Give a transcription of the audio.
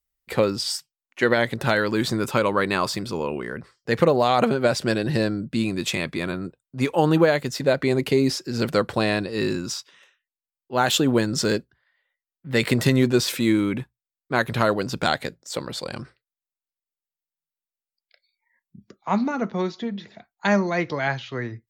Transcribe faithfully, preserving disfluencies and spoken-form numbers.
because Drew McIntyre losing the title right now seems a little weird. They put a lot of investment in him being the champion, and the only way I could see that being the case is if their plan is Lashley wins it, they continue this feud, McIntyre wins it back at SummerSlam. I'm not opposed to it. I like Lashley.